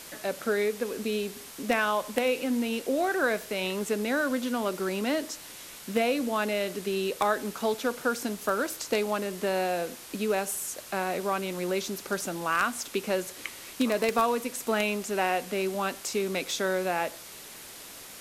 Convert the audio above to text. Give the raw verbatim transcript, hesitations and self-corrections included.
approved. That would be now they in the order of things in their original agreement. They wanted the art and culture person first. They wanted the U S uh, Iranian relations person last because, you know, they've always explained that they want to make sure that